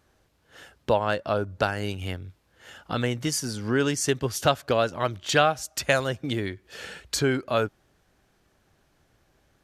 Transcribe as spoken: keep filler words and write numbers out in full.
by obeying him. I mean, this is really simple stuff, guys. I'm just telling you to obey.